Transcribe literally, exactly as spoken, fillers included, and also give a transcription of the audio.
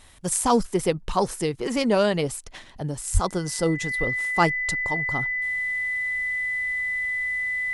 The South is impulsive, is in earnest, and the Southern soldiers will fight to conquer.